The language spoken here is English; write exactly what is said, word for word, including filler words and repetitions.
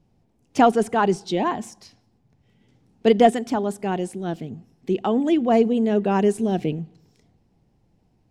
tells us God is just, but it doesn't tell us God is loving. The only way we know God is loving